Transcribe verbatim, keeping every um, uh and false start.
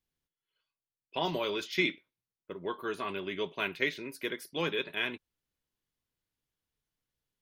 Palm oil is cheap, but workers on illegal plantations get exploited and